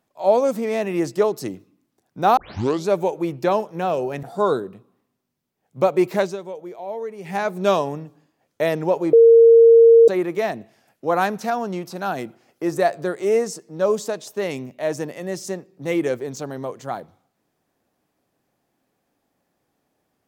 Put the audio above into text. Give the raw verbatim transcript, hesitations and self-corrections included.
All of humanity is guilty, not because of what we don't know and heard, but because of what we already have known and what we say it again. What I'm telling you tonight is that there is no such thing as an innocent native in some remote tribe.